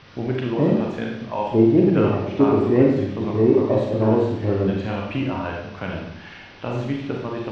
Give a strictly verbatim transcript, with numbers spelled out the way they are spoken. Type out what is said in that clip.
wo mittellose Patienten auch wieder staatlich versorgt eine Therapie erhalten können. Das ist wichtig, dass man sich